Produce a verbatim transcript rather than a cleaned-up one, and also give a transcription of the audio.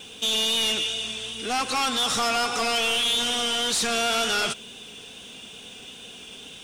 لقد خلقنا الإنسان